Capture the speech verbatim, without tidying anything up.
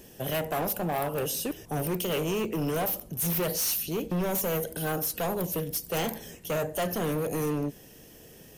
réponse qu'on va avoir reçue. On veut créer une offre diversifiée. Nous, on s'est rendu compte au fil du temps qu'il y avait peut-être un, une